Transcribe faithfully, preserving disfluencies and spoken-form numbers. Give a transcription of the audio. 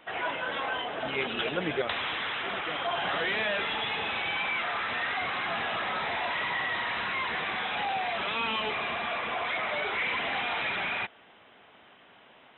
Yeah, yeah, let me go. There he is.